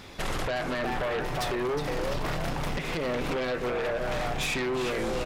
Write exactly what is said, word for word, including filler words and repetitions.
Batman Part two, and whenever uh, Shu and